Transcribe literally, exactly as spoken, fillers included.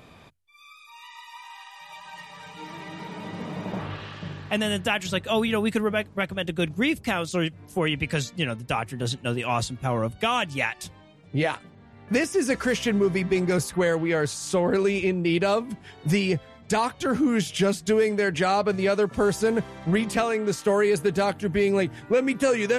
And then the doctor's like, oh, you know, we could re- recommend a good grief counselor for you because, you know, the doctor doesn't know the awesome power of God yet. Yeah. This is a Christian movie bingo square we are sorely in need of. The doctor who's just doing their job and the other person retelling the story as the doctor being like, let me tell you, that